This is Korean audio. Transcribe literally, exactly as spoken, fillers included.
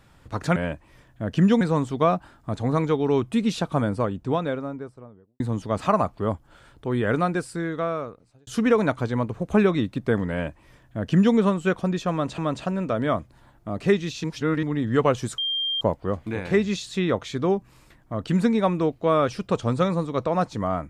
박찬호 김종민 선수가 정상적으로 뛰기 시작하면서 이 드완 에르난데스라는 외국인 선수가 살아났고요. 또 이 에르난데스가 사실 수비력은 약하지만 또 폭발력이 있기 때문에 김종민 선수의 컨디션만 참만 찾는다면 케이지씨를 위협할 수 있을 것 같고요. 네. 케이지씨 역시도 김승기 감독과 슈터 전성현 선수가 떠났지만